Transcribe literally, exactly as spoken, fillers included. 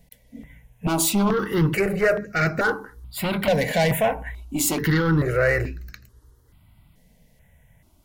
Nació en Kiryat Ata, cerca de Haifa, y se crió en Israel.